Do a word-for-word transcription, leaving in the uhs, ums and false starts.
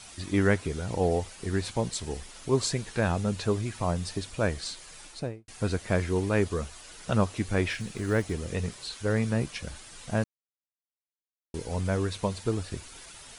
is irregular or irresponsible will sink down until he finds his place, say as a casual labourer, an occupation irregular in its very nature, and or no responsibility.